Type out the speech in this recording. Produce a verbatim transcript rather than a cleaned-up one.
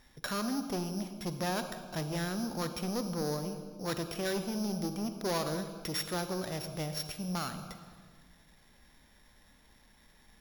The common thing to duck a young or timid boy or to carry him into deep water to struggle as best he might.